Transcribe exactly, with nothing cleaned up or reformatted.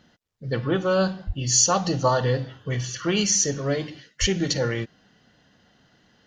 The river is subdivided with three separate tributaries.